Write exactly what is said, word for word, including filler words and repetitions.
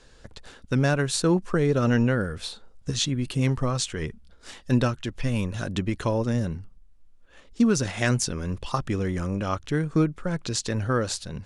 The matter so preyed on her nerves that she became prostrate, and Doctor Payne had to be called in. He was a handsome and popular young doctor who had practiced in Hurlston